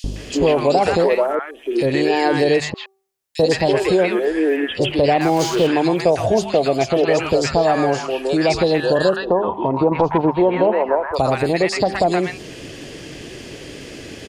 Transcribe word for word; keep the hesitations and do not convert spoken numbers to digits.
Su coraje tenía derecho a esa elección. Esperamos que el momento justo que nosotros pensábamos que iba a ser el correcto, con tiempo suficiente, para tener exactamente